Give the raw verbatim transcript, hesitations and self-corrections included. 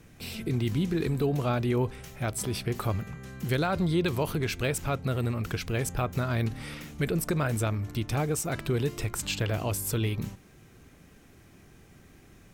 In die Bibel im Domradio, herzlich willkommen. Wir laden jede Woche Gesprächspartnerinnen und Gesprächspartner ein, mit uns gemeinsam die tagesaktuelle Textstelle auszulegen.